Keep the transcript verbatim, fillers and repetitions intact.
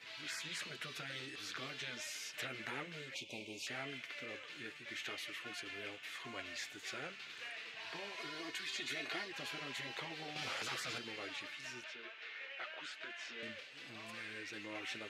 Szliśmy tutaj w zgodzie z trendami czy tendencjami, które od jakiegoś czasu już funkcjonują w humanistyce, bo y, oczywiście dźwiękami, tą sferą dźwiękową zawsze zajmowali się fizycy, akustycy, y, zajmowali się